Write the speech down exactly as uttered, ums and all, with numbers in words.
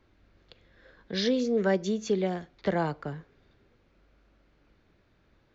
жизнь водителя трака